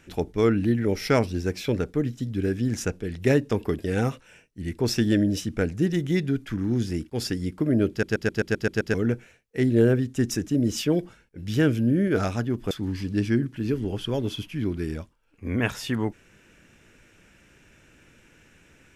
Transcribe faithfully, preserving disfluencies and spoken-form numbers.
Métropole, l'élu en charge des actions de la politique de la ville s'appelle Gaëtan Cognard. Il est conseiller municipal délégué de Toulouse et conseiller communautaire et il est l'invité de cette émission. Bienvenue à Radio Presse où j'ai déjà eu le plaisir de vous recevoir dans ce studio d'ailleurs. Merci beaucoup.